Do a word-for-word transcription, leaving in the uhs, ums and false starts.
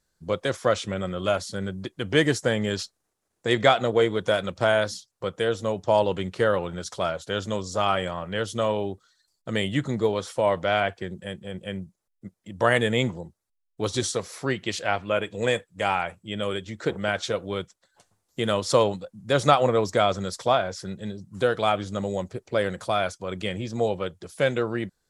but they're freshmen nonetheless. And the, the biggest thing is they've gotten away with that in the past, but there's no Paolo Banchero in this class. There's no Zion. There's no, I mean, you can go as far back and and and, and Brandon Ingram was just a freakish athletic length guy, you know, that you couldn't match up with, you know, so there's not one of those guys in this class. And, and Derek Lively's the number one p- player in the class. But again, he's more of a defender, re-